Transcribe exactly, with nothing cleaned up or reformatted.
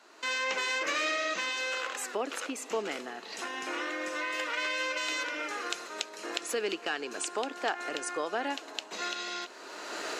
Sportski spomenar. Sa velikanima sporta razgovara